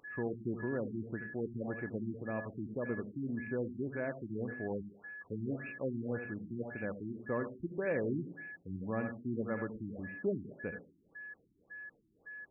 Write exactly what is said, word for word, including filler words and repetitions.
Patrol Trooper at District four Township Police Officer Suburban Keating says this accident for police awareness reduction effort starts today and runs through November twenty-sixth.